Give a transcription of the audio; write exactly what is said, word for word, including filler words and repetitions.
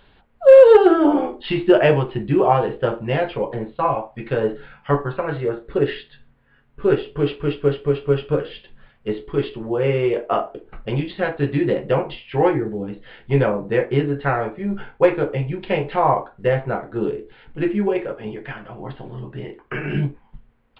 she's still able to do all that stuff natural and soft because her persona is pushed, pushed, pushed, pushed, pushed, pushed, pushed, pushed. It's pushed way up. And you just have to do that. Don't destroy your voice. You know, there is a time if you wake up and you can't talk, that's not good. But if you wake up and you're kind of hoarse a little bit,